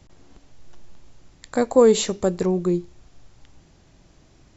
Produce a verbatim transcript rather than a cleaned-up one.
какой еще подругой